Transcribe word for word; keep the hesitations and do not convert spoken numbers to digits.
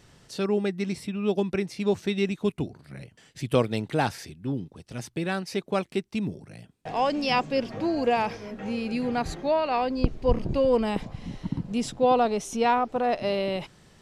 Roma e dell'Istituto Comprensivo Federico Torre. Si torna in classe dunque tra speranze e qualche timore. Ogni apertura di, di una scuola, ogni portone di scuola che si apre è